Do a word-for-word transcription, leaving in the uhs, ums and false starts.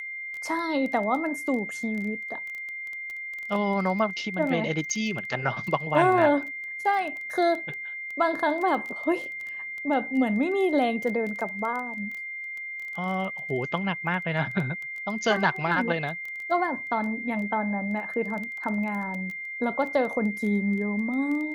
ใช่ แต่ว่ามันสูบชีวิตอะ เออ เนาะ บางทีใชมั่นเปไหม? ็น เอเนอร์จี เหมือนกัน เนาะ บางเวอันน่ะ อ ใช่ คือ บางครั้งแบบ เฮ้ย แบบเหมือนไม่มีแรงจะเดินกลับบ้าน เออ โอ้โฮ ต้องหนักมากเลยนะ ต้องเจใชอ ่ หนักมากเลยนะ ก็แบบตอน อย่างตอนนั้นน่ะ คือทอน ทำงาน แล้วก็เจอคนจีนเยอะมาก